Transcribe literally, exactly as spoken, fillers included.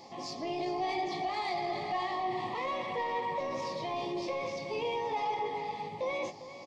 Sweeter when it's running about. I got the strangest feeling. This